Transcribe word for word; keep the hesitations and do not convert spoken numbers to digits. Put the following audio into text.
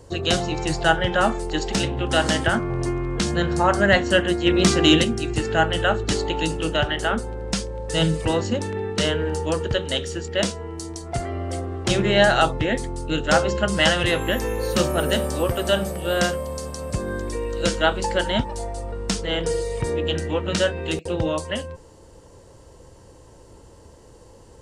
the games. If this turn it off, just click to turn it on. Then hardware accelerator G B scheduling. If this turn it off, just click to turn it on. Then close it. Then go to the next step. NVIDIA update. Your graphics card manually update. So for that, go to the uh, your graphics card name. Then we can go to that, click to open it.